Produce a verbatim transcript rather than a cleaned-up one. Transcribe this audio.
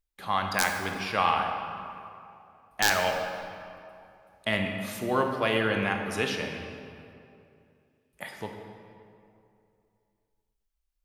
contact with a shot at all. And for a player in that position, look,